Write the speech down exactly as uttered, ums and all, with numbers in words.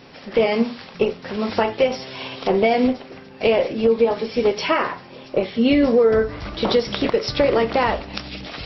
then it can look like this, and then it, you'll be able to see the tap. If you were to just keep it straight like that,